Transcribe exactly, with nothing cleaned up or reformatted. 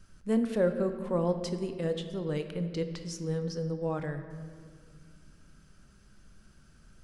Then Ferko crawled to the edge of the lake and dipped his limbs in the water.